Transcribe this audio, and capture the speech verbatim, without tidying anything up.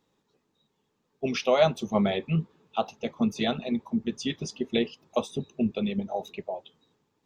Um Steuern zu vermeiden, hat der Konzern ein kompliziertes Geflecht aus Subunternehmen aufgebaut.